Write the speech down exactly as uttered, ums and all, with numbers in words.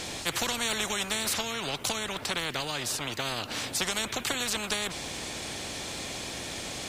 포럼이 열리고 있는 서울 워커힐 호텔에 나와 있습니다. 지금은 포퓰리즘 대